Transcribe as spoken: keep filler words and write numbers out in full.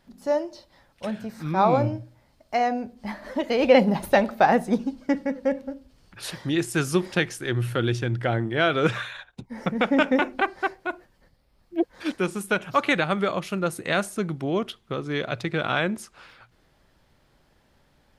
sind und die Frauen mm. ähm, regeln das dann quasi. Mir ist der Subtext eben völlig entgangen. Ja, das, das ist dann. Okay, da haben wir auch schon das erste Gebot, quasi Artikel eins.